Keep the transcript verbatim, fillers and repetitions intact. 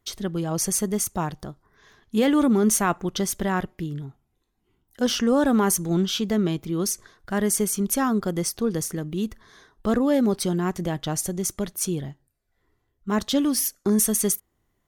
și trebuiau să se despartă, el urmând să apuce spre Arpino. Își luă rămas bun și Demetrius, care se simțea încă destul de slăbit, păru emoționat de această despărțire. Marcellus însă se